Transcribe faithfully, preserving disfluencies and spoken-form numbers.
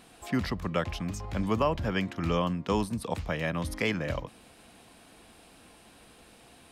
future productions and without having to learn dozens of piano scale layouts.